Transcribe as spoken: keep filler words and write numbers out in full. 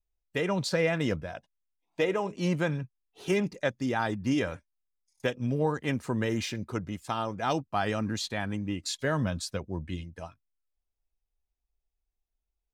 They don't say any of that. They don't even hint at the idea that more information could be found out by understanding the experiments that were being done.